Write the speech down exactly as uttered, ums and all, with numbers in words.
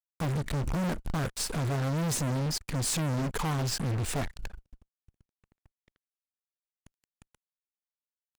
of the component parts of our reasonings concerning cause and effect.